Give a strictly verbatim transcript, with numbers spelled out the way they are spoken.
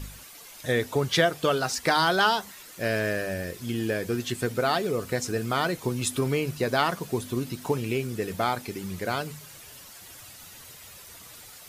eh, concerto alla Scala eh, il dodici febbraio, l'Orchestra del Mare con gli strumenti ad arco costruiti con i legni delle barche dei migranti.